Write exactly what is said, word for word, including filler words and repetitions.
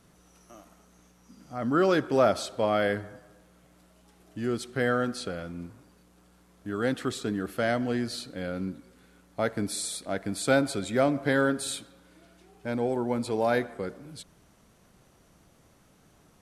I'm really blessed by you as parents and your interest in your families, and I can I can sense as young parents and older ones alike, but